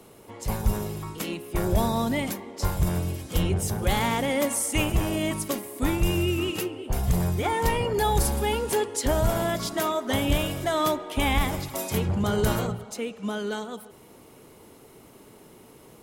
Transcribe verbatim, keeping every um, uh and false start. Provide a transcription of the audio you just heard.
If you want it, it's gratis, it's for free. There ain't no strings attached, no, there ain't no catch. Take my love, take my love.